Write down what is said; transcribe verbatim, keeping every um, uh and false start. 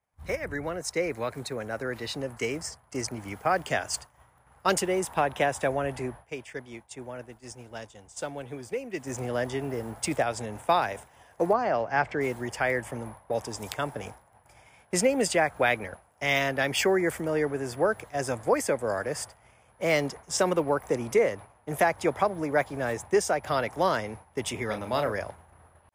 Hey everyone, it's Dave. Welcome to another edition of Dave's Disney View podcast. On today's podcast, I wanted to pay tribute to one of the Disney legends, someone who was named a Disney legend in two thousand five, a while after he had retired from the Walt Disney Company. His name is Jack Wagner, and I'm sure you're familiar with his work as a voiceover artist and some of the work that he did. In fact, you'll probably recognize this iconic line that you hear on the monorail.